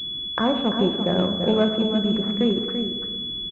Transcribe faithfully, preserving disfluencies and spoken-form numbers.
I shall do so, unless you will be discreet.